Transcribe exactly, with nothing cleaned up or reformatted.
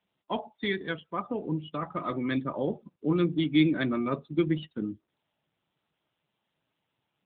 Oft zählt er schwache und starke Argumente auf, ohne sie gegeneinander zu gewichten.